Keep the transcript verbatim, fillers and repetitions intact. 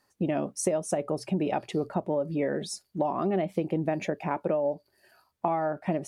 you know, sales cycles can be up to a couple of years long. And I think in venture capital, our kind of